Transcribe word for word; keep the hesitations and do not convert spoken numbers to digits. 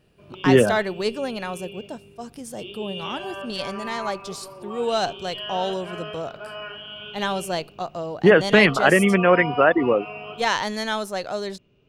I yeah. started wiggling, and I was like, what the fuck is, like, going on with me? And then I, like, just threw up, like, all over the book. And I was like, uh-oh. And yeah, then same. I, just, I didn't even know what anxiety was. Yeah, and then I was like, oh, there's